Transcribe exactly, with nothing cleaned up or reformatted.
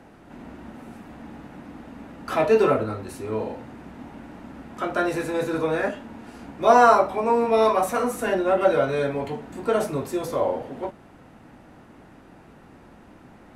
カテドラルなんですよ。簡単に説明するとね、まあこの馬、まあ、さんさいの中ではねもうトップクラスの強さを誇って